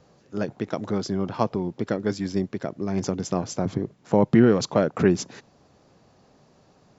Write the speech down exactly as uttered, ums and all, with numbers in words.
like pick up girls, you know, how to pick up girls using pick up lines, all this kind of stuff. It- For a period, it was quite a craze.